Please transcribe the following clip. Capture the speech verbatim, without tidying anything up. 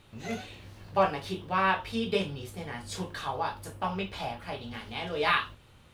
บอลนะคิดว่าพี่เดนิสเนี่ยนะชุดเขาอะจะต้องไม่แพ้ใครในงานแน่เลยอะ